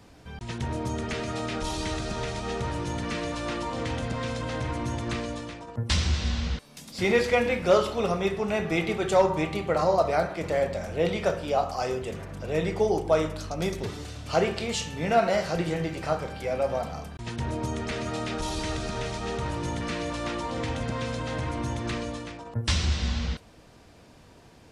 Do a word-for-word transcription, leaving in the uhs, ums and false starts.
Senior secondary girls school Hamirpur ने बेटी बचाओ बेटी पढ़ाओ अभियान के तहत रैली का किया आयोजन। रैली को उपायुक्त हमीरपुर हरिकेश मीणा ने हरी झंडी दिखाकर किया रवाना।